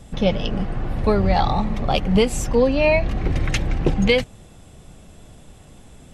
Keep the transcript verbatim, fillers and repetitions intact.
Kidding. For real. Like this school year, this